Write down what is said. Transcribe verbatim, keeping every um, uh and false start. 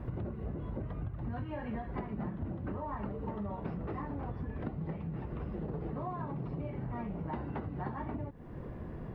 乗り降りの際はドア横のボタンをチェックして、ドアを閉める際には周りの